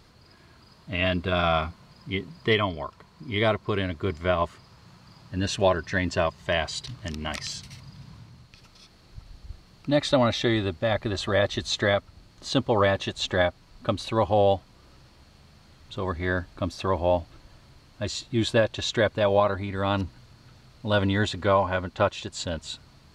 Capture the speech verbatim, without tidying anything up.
and uh, you, they don't work. You got to put in a good valve, and this water drains out fast and nice. Next I want to show you the back of this ratchet strap. Simple ratchet strap, comes through a hole. It's over here, comes through a hole. I used that to strap that water heater on eleven years ago. Haven't touched it since.